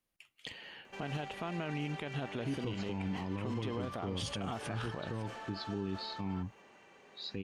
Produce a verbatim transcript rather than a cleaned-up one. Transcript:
Mae'n hedfan mewn un genhedlaeth yn unig rhwng diwedd Awst a Thachwedd.